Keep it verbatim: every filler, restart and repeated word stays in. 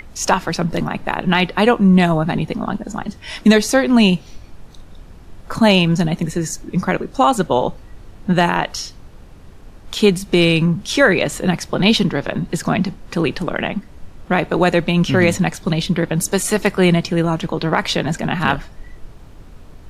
stuff or something like that. And I, I don't know of anything along those lines. I mean, there's certainly claims, and I think this is incredibly plausible, that kids being curious and explanation driven is going to, to lead to learning, right? But whether being curious mm-hmm. and explanation driven specifically in a teleological direction is going to have